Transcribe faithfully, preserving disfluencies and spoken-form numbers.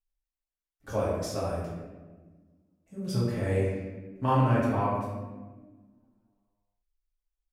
Clyde sighed. It was okay. Mom and I talked.